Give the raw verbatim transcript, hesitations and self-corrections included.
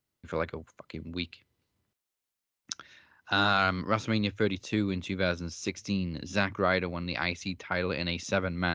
for like a fucking week. Um, WrestleMania thirty-two in two thousand sixteen, Zack Ryder won the I C title in a seven-man